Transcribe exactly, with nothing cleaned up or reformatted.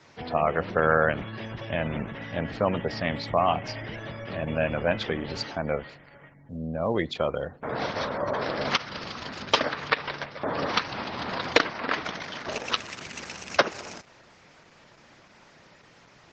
photographer and and and film at the same spots, and then eventually you just kind of know each other.